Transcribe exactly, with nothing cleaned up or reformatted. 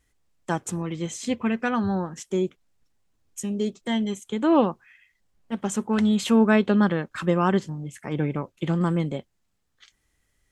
たつもりですし、これからもして積んでいきたいんですけど、やっぱそこに障害となる壁はあるじゃないですか、いろいろ、いろんな面で。